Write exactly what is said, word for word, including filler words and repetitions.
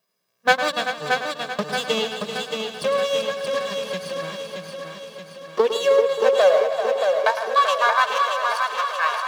まもなくおきげ上映いたします。ご利用の方はバス停まで